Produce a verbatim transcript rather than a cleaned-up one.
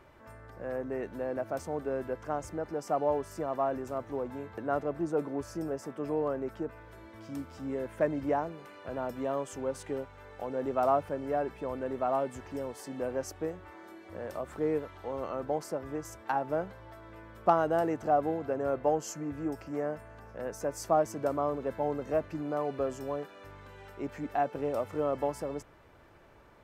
Euh, les, la, la façon de, de transmettre le savoir aussi envers les employés. L'entreprise a grossi, mais c'est toujours une équipe qui, qui est familiale, une ambiance où est-ce qu'on a les valeurs familiales puis on a les valeurs du client aussi. Le respect, euh, offrir un, un bon service avant, pendant les travaux, donner un bon suivi aux clients, euh, satisfaire ses demandes, répondre rapidement aux besoins et puis après, offrir un bon service.